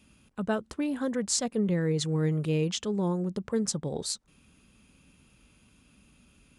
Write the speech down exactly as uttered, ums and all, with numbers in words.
About three hundred secondaries were engaged along with the principals.